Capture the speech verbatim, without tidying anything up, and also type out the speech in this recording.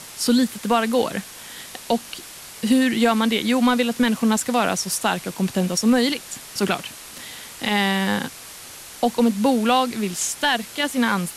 så litet det bara går. Och hur gör man det? Jo, man vill att människorna ska vara så starka och kompetenta som möjligt, såklart. Eh, och om ett bolag vill stärka sina anställda